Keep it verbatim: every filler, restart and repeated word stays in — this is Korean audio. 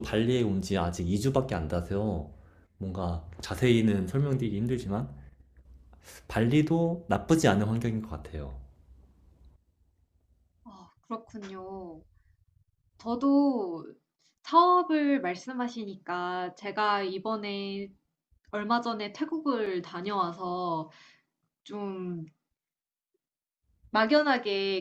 발리에 온 지 아직 이 주밖에 안 돼서 뭔가 자세히는 설명드리기 힘들지만 발리도 나쁘지 않은 환경인 것 같아요. 아, 그렇군요. 저도 사업을 말씀하시니까 제가 이번에 얼마 전에 태국을 다녀와서 좀 막연하게